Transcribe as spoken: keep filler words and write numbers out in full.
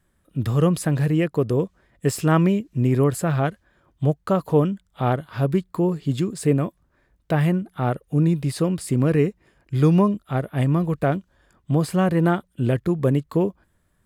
ᱫᱷᱚᱨᱚᱢ ᱥᱟᱸᱜᱷᱟᱨᱤᱭᱟᱹ ᱠᱚᱫᱚ ᱤᱥᱞᱟᱢᱤ ᱱᱤᱨᱚᱲ ᱥᱟᱦᱟᱨ ᱢᱚᱠᱠᱟ ᱠᱷᱚᱱ ᱟᱨ ᱦᱟᱹᱵᱤᱡ ᱠᱚ ᱦᱤᱡᱩᱜ ᱥᱮᱱᱚᱜ ᱛᱟᱦᱮᱱ ᱟᱨ ᱩᱱᱤ ᱫᱤᱥᱚᱢ ᱥᱤᱢᱟᱹ ᱨᱮ ᱞᱩᱢᱟᱹᱝ ᱟᱨ ᱟᱭᱢᱟ ᱜᱚᱴᱟᱝ ᱢᱚᱥᱞᱟ ᱨᱮᱱᱟᱜ ᱞᱟᱹᱴᱩ ᱵᱟᱹᱱᱤᱡᱽ ᱠᱚ